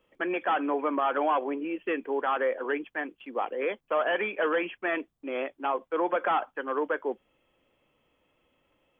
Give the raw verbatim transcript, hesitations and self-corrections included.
မနှစ်ကနိုဝင်ဘာတုန်းကဝန်ကြီးအဆင့်ထိုးထားတဲ့ arrangement ရှိပါတယ်ဆိုတော့အဲ့ဒီ arrangement နဲ့နောက်သူတို့ဘက်ကကျွန်တော်တို့ဘက်ကို